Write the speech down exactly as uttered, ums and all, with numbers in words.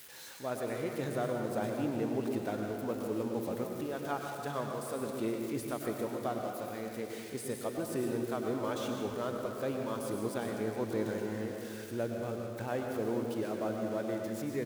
वाज़ेह रहे कि हज़ारों मुजाहिदीन ने मुल्क की दारुल-हुकूमत कोलंबो पर रुख किया था, जहाँ वो सदर के इस्तीफ़े का मुतालबा कर रहे थे। इससे कबल श्रीलंका में माशी बहरान पर कई माह से मुजाहरे होते रहे हैं। लगभग ढाई करोड़ की आबादी वाले जजीरे